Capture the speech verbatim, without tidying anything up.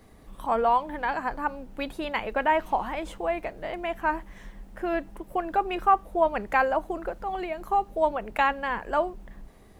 ขอร้องเถอะนะคะทำวิธีไหนก็ได้ขอให้ช่วยกันได้ไหมคะคือคุณก็มีครอบครัวเหมือนกันแล้วคุณก็ต้องเลี้ยงครอบครัวเหมือนกันน่ะแล้ว